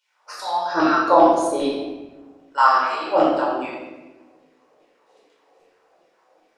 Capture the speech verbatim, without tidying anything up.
放下鋼線，拿起運動員。